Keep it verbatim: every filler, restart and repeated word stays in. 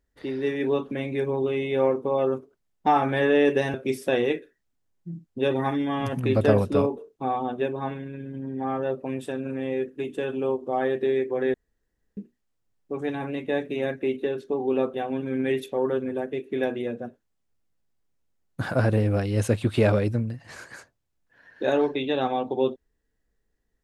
चीजें भी बहुत महंगी हो गई और तो और। हाँ, मेरे ध्यान किस्सा है एक। जब हम बताओ टीचर्स बताओ। लोग, हाँ, जब हम हमारे फंक्शन में टीचर लोग आए थे बड़े, तो फिर हमने क्या किया, टीचर्स को गुलाब जामुन में मिर्च पाउडर मिला के खिला दिया था। अरे भाई ऐसा क्यों किया भाई तुमने? यार वो टीचर हमारे को बहुत